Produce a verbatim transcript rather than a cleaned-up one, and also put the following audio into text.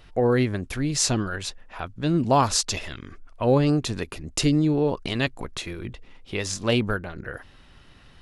or even three summers have been lost to him, owing to the continual inquietude he has labored under.